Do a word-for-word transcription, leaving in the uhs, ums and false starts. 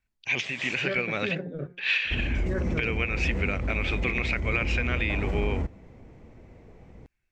Al City lo sacó el Cierto, Madrid. cierto, cierto. Pero bueno, sí, pero a, a nosotros nos sacó el Arsenal y luego